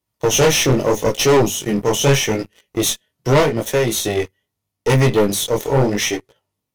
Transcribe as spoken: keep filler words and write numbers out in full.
Possession of a chose in possession is prima facie evidence of ownership.